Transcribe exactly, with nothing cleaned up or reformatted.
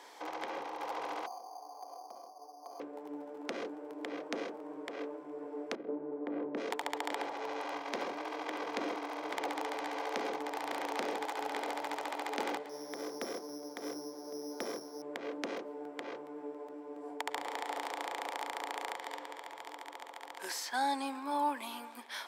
A sunny morning